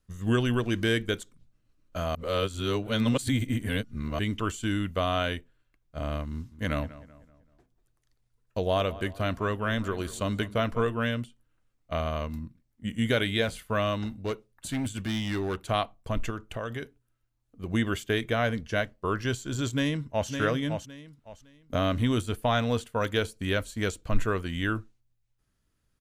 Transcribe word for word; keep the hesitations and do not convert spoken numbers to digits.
really, really big. That's uh, uh so, and let's see, being pursued by, um, you know, a lot of big time programs, or at least some big time programs. Um, you, you got a yes from what seems to be your top punter target, the Weber State guy. I think Jack Burgess is his name, Australian. Um, he was the finalist for, I guess, the F C S Punter of the Year.